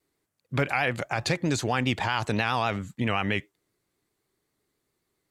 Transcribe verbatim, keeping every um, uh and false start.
but I've, I've taken this windy path, and now I've, you know, I make